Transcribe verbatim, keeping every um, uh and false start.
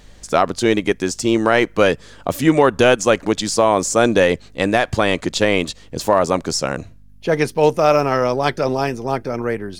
It's the opportunity to get this team right, but a few more duds like what you saw on Sunday, and that plan could change as far as I'm concerned. Check us both out on our uh, Locked On Lions and Locked On Raiders